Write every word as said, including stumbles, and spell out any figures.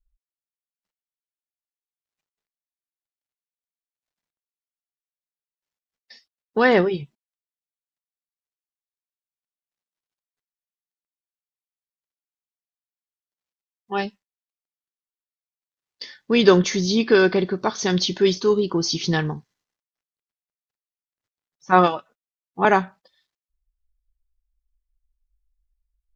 Ouais, oui. Ouais. Oui, donc tu dis que quelque part c'est un petit peu historique aussi finalement. Ça, voilà.